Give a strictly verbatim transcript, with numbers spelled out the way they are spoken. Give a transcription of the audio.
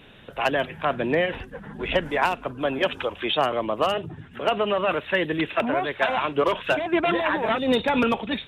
على رقاب الناس ويحب يعاقب من يفطر في شهر رمضان، بغض النظر السيد اللي فطر هذاك عنده رخصه. خليني نكمل، ما قلتلكش